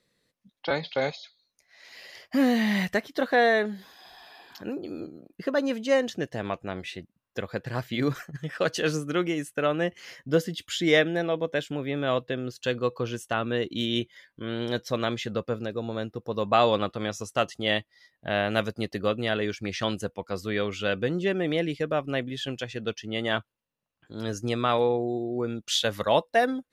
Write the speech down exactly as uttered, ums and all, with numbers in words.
Cześć, cześć. Taki trochę chyba niewdzięczny temat nam się trochę trafił, chociaż z drugiej strony dosyć przyjemny, no bo też mówimy o tym, z czego korzystamy i co nam się do pewnego momentu podobało. Natomiast ostatnie, nawet nie tygodnie, ale już miesiące pokazują, że będziemy mieli chyba w najbliższym czasie do czynienia z niemałym przewrotem